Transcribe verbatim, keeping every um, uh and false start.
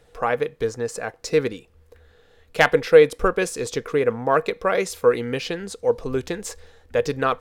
private business activity. Cap and trade's purpose is to create a market price for emissions or pollutants that did not